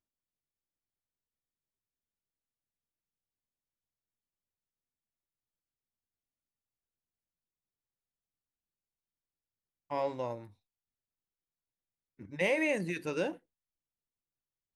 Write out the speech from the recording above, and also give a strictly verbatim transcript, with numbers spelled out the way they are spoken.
Allah Allah. Neye benziyor tadı?